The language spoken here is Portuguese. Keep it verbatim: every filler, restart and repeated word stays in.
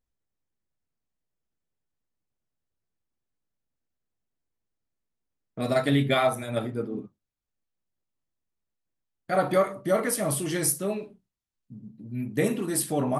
Pra dar aquele gás, né, na vida do. Cara, pior, pior que assim, ó, a sugestão dentro desse formato.